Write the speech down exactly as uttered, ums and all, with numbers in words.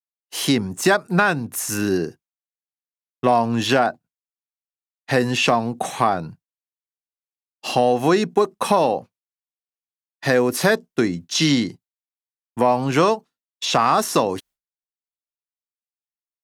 銜接難字，朗日很上群，何謂不可？後切對峙，往入殺手。